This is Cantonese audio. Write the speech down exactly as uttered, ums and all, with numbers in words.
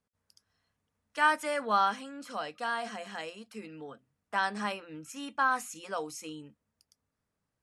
家姐話興財街係喺屯門，但係唔知巴士路線